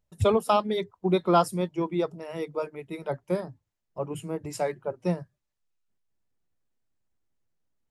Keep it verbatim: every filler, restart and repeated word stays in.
चलो शाम में एक पूरे क्लासमेट जो भी अपने हैं एक बार मीटिंग रखते हैं और उसमें डिसाइड करते हैं।